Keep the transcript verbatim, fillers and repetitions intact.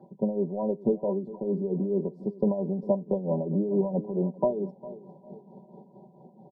we can always want to take all these crazy ideas of systemizing something or an idea we want to put in place,